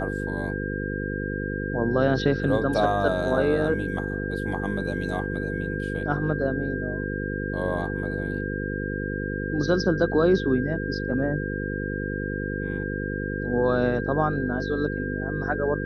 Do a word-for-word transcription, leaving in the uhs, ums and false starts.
عارفه. والله انا شايف اللي ان هو ده بتاع مرتب مغير. أمين مح... اسمه محمد أمين أو أحمد أمين، مش فاكر. احمد امين، اه. اه، أحمد أمين. المسلسل ده كويس وينافس كمان. مم. وطبعا عايز اقول لك ان اهم حاجه برضه